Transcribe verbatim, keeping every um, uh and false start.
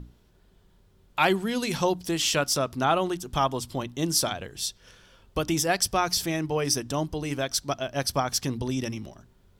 I really hope this shuts up not only, to Pablo's point, insiders, but these Xbox fanboys that don't believe X- uh, Xbox can bleed anymore.